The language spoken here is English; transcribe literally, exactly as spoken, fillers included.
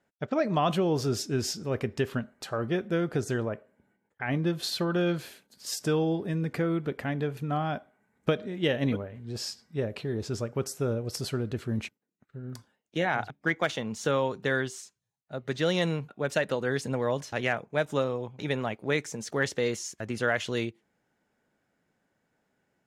I feel like modules is, is like a different target though, because they're like kind of sort of still in the code, but kind of not. But yeah, anyway, just yeah, curious is like what's the what's the sort of differentiation? For... Yeah, great question. So there's a bajillion website builders in the world. Uh, yeah, Webflow, even like Wix and Squarespace. Uh, these are actually